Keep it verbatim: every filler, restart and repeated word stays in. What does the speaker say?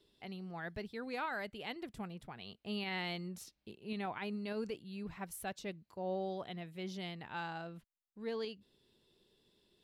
anymore. But here we are at the end of twenty twenty. And, you know, I know that you have such a goal and a vision of really